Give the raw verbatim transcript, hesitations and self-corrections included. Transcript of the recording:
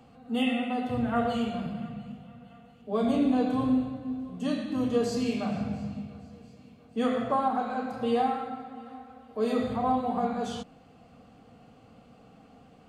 نعمة عظيمة ومنة جد جسيمة يعطاها الأتقياء ويحرمها الأشقياء.